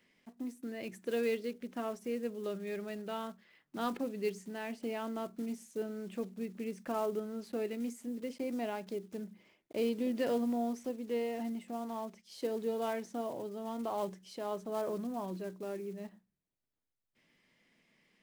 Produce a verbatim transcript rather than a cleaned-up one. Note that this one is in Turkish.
Yapmışsın, ekstra verecek bir tavsiye de bulamıyorum. Hani daha ne yapabilirsin? Her şeyi anlatmışsın. Çok büyük bir risk aldığını söylemişsin. Bir de şeyi merak ettim. Eylül'de alım olsa bile hani şu an altı kişi alıyorlarsa o zaman da altı kişi alsalar onu mu alacaklar yine?